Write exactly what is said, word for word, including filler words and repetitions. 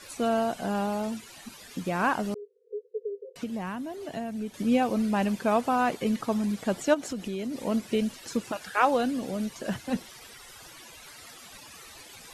äh, ja, also viel lernen, äh, mit mir und meinem Körper in Kommunikation zu gehen und dem zu vertrauen und äh,